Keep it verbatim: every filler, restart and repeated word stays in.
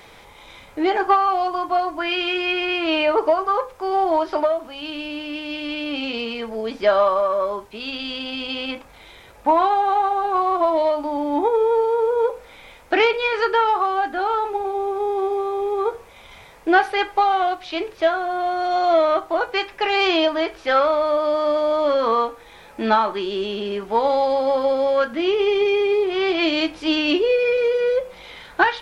Він голуба бив, голубку зловив, узяв під полу, приніс додому, насипав пшінця попід крилиця, налив водиці.